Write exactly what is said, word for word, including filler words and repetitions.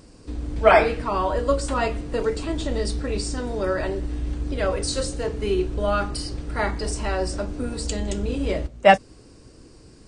right. recall, it looks like the retention is pretty similar, and you know, it's just that the blocked practice has a boost in immediate. That's